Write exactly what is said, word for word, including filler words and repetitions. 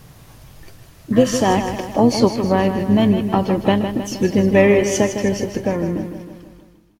This Act also provided many other benefits within various sectors of the government.